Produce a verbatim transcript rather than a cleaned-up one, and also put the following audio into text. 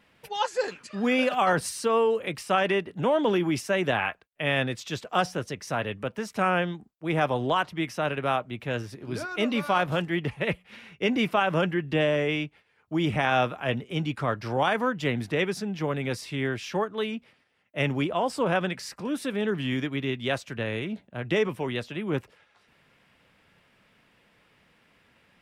wasn't. We are so excited. Normally we say that, and it's just us that's excited. But this time we have a lot to be excited about because it was yeah, Indy five hundred day. Indy five hundred day. We have an IndyCar driver, James Davison, joining us here shortly. And we also have an exclusive interview that we did yesterday, a day before yesterday, with